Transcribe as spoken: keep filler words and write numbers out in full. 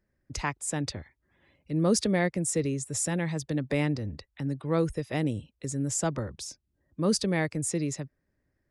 intact center. In most American cities, the center has been abandoned, and the growth, if any, is in the suburbs. Most American cities have